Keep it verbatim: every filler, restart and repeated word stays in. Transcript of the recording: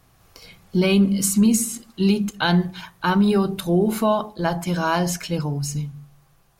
Lane Smith litt an Amyotropher Lateralsklerose.